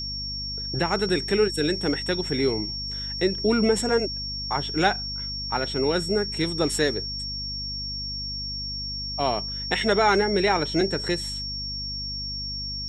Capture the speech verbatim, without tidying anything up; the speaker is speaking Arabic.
ده عدد الكالوريز اللي انت محتاجه في اليوم. انت قول مثلا عش... لا، علشان وزنك يفضل ثابت. اه، احنا بقى هنعمل ايه علشان انت تخس؟